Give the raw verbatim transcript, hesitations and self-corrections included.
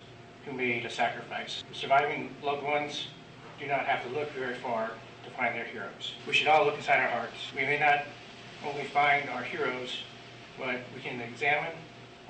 who made a sacrifice. The surviving loved ones do not have to look very far to find their heroes. We should all look inside our hearts. We may not only find our heroes, but we can examine